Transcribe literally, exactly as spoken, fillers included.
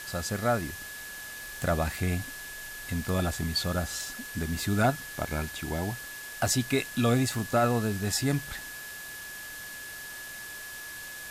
hacer radio. Trabajé en todas las emisoras de mi ciudad, Parral, Chihuahua. Así que lo he disfrutado desde siempre.